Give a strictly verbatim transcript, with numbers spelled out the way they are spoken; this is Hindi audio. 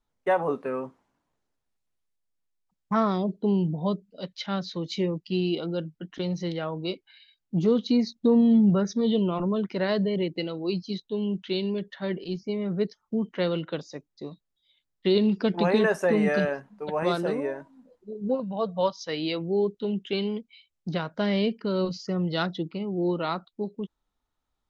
क्या बोलते हो? हाँ, तुम बहुत अच्छा सोचे हो कि अगर ट्रेन से जाओगे, जो चीज तुम बस में जो नॉर्मल किराया दे रहे थे ना, वही चीज तुम ट्रेन में थर्ड एसी में विथ फूड ट्रेवल कर सकते हो। ट्रेन का वही टिकट ना सही तुम है। कहीं से तो वही कटवा लो। सही है। वो बहुत बहुत सही है। वो तुम ट्रेन जाता है एक, उससे हम जा चुके हैं, वो रात को कुछ